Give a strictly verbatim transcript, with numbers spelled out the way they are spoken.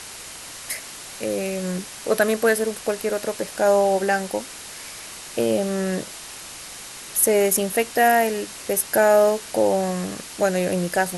em, o también puede ser cualquier otro pescado blanco. Em, Se desinfecta el pescado con, bueno, yo- en mi caso,